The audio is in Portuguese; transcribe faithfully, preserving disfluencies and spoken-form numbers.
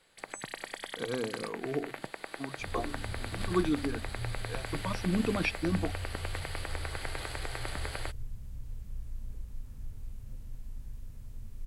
É, o, o, tipo, como eu vou dizer? É, eu passo muito mais tempo.